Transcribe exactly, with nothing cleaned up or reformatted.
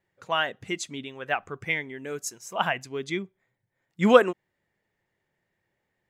client pitch meeting without preparing your notes and slides, would you? You wouldn't